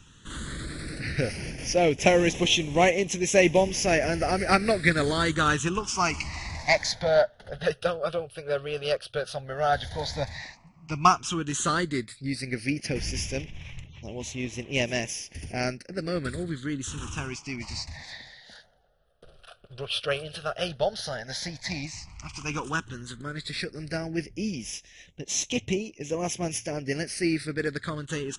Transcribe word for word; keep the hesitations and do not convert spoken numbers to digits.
So, terrorists pushing right into this A-bomb site, and I mean, I'm not gonna lie, guys, it looks like expert. They don't. I don't think they're really experts on Mirage. Of course, the the maps were decided using a veto system that was used in E M S, and at the moment, all we've really seen the terrorists do is just rush straight into that A-bomb site, and the C Ts, after they got weapons, have managed to shut them down with ease. But Skippy is the last man standing. Let's see if a bit of the commentators